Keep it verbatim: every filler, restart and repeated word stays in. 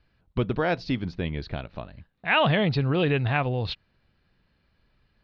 But the Brad Stevens thing is kind of funny. Al Harrington really didn't have a little...